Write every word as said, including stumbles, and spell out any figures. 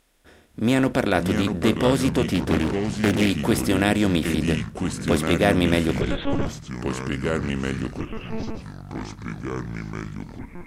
Mi hanno parlato Mi di deposito titoli e di questionario MiFID. Puoi spiegarmi meglio cosa sono? Puoi spiegarmi meglio cosa sono? Puoi spiegarmi meglio cosa